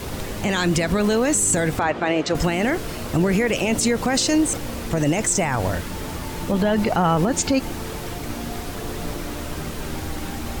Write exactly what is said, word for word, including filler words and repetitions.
And I'm Deborah Lewis, Certified Financial Planner, and we're here to answer your questions for the next hour. Well, Doug, uh, let's take